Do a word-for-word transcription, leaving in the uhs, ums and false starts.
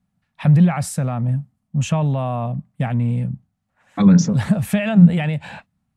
الحمد لله على السلامة، ما شاء الله يعني الله يسلمك. فعلا يعني